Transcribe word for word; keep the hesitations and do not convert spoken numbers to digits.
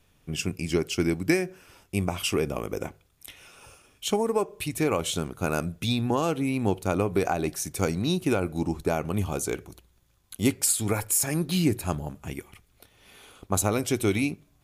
نشون ایجاد شده بوده این بخش رو ادامه بدم. شما رو با پیتر آشنا میکنم، بیماری مبتلا به الکسیتایمی که در گروه درمانی حاضر بود. یک صورت سنگی تمام عیار. مثلا چطوری؟